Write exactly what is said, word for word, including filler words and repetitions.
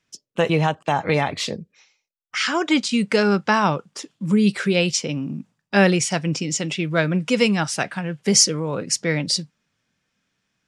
that you had that reaction. How did you go about recreating early seventeenth century Rome and giving us that kind of visceral experience of